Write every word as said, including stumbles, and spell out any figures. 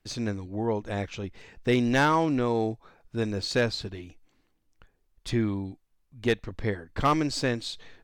in the world, actually, they now know the necessity to get prepared. Common sense